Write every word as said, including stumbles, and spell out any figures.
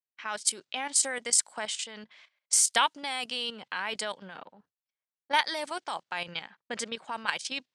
How to answer this question Stop nagging I don't know และเลเวลต่อไปเนี่ยมันจะมีความหมายที่